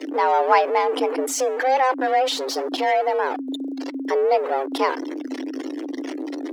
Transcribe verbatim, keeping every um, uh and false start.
Now a white man can conceive great operations and carry them out. A Negro can't.